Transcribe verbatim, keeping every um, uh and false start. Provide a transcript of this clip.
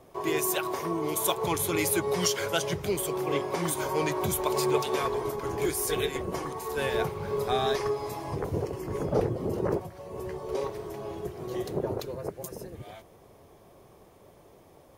P S R crew, on sort quand le soleil se couche. L'âge du pont sont pour les gousses. On est tous partis de rien, donc on peut que serrer les coudes, frère. Aïe. Ok, il y a le reste pour la scène.